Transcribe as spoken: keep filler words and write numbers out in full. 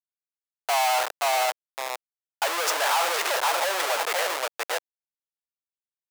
Uh, uh, I knew I was going to have a ticket. I have only one ticket.